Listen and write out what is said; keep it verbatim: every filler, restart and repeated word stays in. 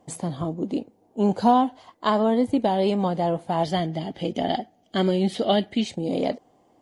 تنها بودیم. این کار عوارضی برای مادر و فرزند در پی دارد. اما این سوال پیش می آید: